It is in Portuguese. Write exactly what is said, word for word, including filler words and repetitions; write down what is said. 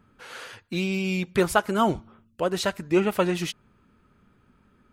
E pensar que não, pode deixar que Deus vai fazer justiça.